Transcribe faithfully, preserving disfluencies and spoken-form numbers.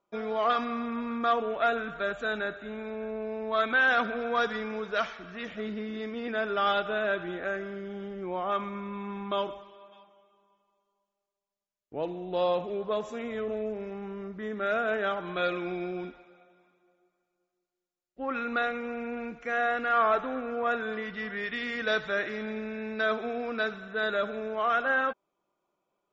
يعمر ألف سنة وما هو بمزحزحه من العذاب أن يعمر والله بصير بما يعملون قل من كان عدوا لجبريل فإنه نزله على